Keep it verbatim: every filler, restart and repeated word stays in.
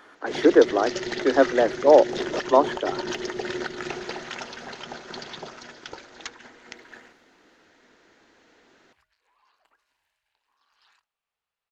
I should have liked to have left off the Ploshka.